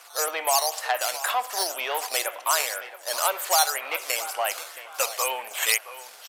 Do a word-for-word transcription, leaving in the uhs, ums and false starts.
Early models had uncomfortable wheels made of iron and unflattering nicknames like the Bone King.